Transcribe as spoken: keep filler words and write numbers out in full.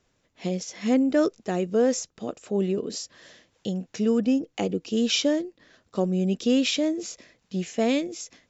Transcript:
has handled diverse portfolios including education, communications, defence,